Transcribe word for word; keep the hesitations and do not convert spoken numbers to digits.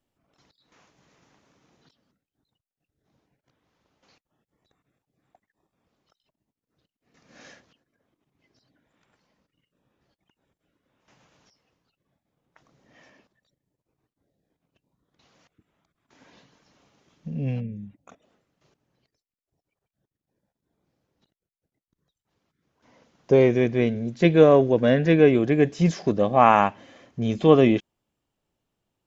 嗯。对对对，你这个我们这个有这个基础的话，你做的也